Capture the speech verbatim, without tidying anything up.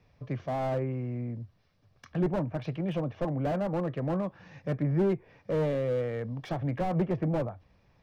Spotify. Λοιπόν, θα ξεκινήσω με τη Φόρμουλα ένα μόνο και μόνο επειδή ε, ξαφνικά μπήκε στη μόδα.